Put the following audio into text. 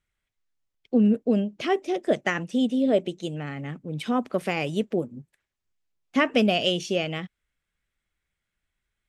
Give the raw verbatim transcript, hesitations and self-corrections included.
อุ่นอุ่นถ้าถ้าเกิดตามที่ที่เคยไปกินมานะอุ่นชอบกาแฟญี่ปุ่นถ้าเป็นในเอเชียนะ